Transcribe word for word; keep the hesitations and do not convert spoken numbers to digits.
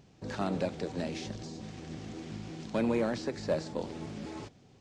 conduct of nations. When we are successful,